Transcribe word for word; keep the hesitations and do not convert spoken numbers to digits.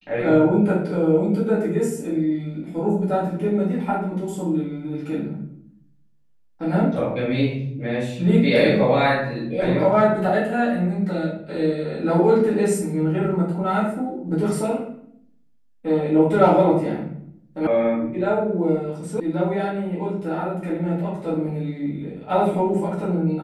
آه، ايوه. وانت ت- آه، وانت تبدا تجس الحروف بتاعه الكلمه دي لحد ما توصل لل- للكلمه. تمام. طب جميل ماشي، في ليك اي قواعد ال- ايوه. القواعد بتاعتها ان انت آه، لو قلت الاسم من غير ما تكون عارفه بتخسر، آه، لو طلع غلط يعني. اه. لو آه، خسرت، لو يعني قلت عدد كلمات اكتر من ال... عدد حروف اكتر من